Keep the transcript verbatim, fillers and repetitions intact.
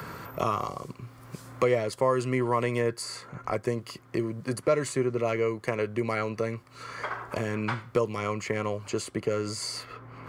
Um, but yeah, as far as me running it, I think it would, it's better suited that I go kind of do my own thing and build my own channel, just because